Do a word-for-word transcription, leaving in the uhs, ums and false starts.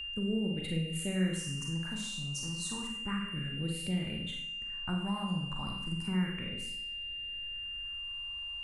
The war between the Saracens and the Christians as a sort of background or stage, a rallying point for the characters.